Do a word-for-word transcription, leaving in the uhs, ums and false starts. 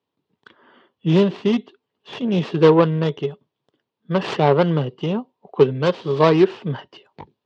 Gan-t-id sin yisdawanen-agi: Mass Seɛban Mahdi akked Mass Ẓayef Mahdi.